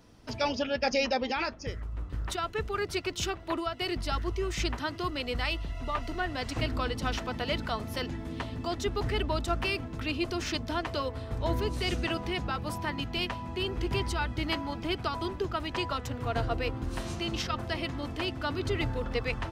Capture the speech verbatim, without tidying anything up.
কাউন্সিলরের কাছে এই দাবি জানাচ্ছে। চাপে পড়ে চিকিৎসক পড়ুয়াদের যাবতীয় সিদ্ধান্ত মেনে নেয় বর্ধমান মেডিকেল কলেজ হাসপাতালের কাউন্সিল। কর্তৃপক্ষের বৈঠকে গৃহীত সিদ্ধান্ত, অভিজ্ঞদের বিরুদ্ধে ব্যবস্থা নিতে তিন থেকে চার দিনের মধ্যে তদন্ত কমিটি গঠন করা হবে। তিন সপ্তাহের মধ্যেই কমিটি রিপোর্ট দেবে।